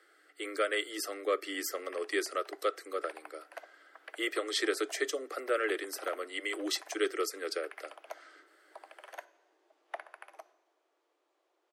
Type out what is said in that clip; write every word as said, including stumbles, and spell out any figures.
인간의 이성과 비이성은 어디에서나 똑같은 것 아닌가. 이 병실에서 최종 판단을 내린 사람은 이미 오십 줄에 들어선 여자였다.